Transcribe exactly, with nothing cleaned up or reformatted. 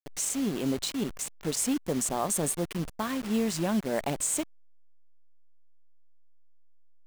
C in the cheeks, perceive themselves as looking five years younger at six.